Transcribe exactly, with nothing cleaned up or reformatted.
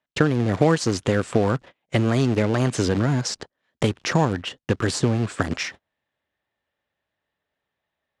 Turning their horses, therefore, and laying their lances in rest, they charged the pursuing French.